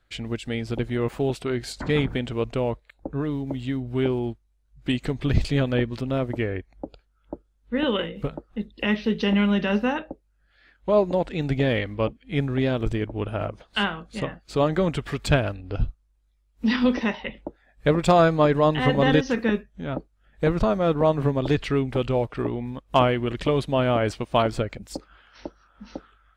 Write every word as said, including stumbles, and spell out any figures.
which means that if you are forced to escape into a dark room, you will be completely unable to navigate. Really? But, it actually genuinely does that? Well, not in the game, but in reality it would have. Oh, yeah. So, so I'm going to pretend. Okay. Every time I run and from a lit... That is a good... Yeah. Every time I run from a lit room to a dark room, I will close my eyes for five seconds.